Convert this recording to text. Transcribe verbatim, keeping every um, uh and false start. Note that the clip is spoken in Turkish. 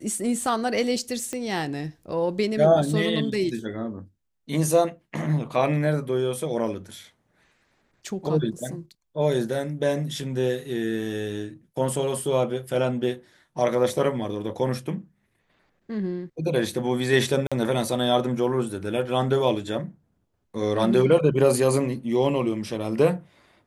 İnsanlar eleştirsin yani. O benim Ya ne sorunum değil. eleştirecek abi? İnsan karnı nerede doyuyorsa oralıdır. Çok O yüzden haklısın. o yüzden ben şimdi e, konsolosluğa bir falan bir arkadaşlarım vardı, orada konuştum. Hı hı. Dediler işte bu vize işlemlerinde falan sana yardımcı oluruz dediler. Randevu alacağım. E, Hı hı. randevular da biraz yazın yoğun oluyormuş herhalde.